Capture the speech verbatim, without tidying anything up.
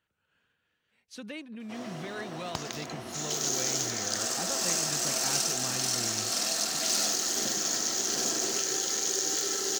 So they knew very well that they could float away here. I thought they were just like absent-mindedly.